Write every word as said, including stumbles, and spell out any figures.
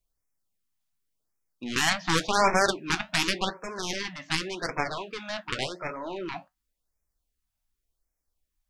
मैं सोच रहा हूँ, अगर मैं पहली बात तो मैं डिसाइड नहीं कर पा रहा हूँ कि मैं पढ़ाई कर रहा हूँ ना